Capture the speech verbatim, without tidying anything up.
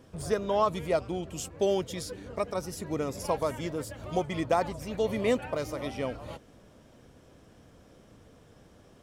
dezenove viadutos, pontes, para trazer segurança, salvar vidas, mobilidade e desenvolvimento para essa região.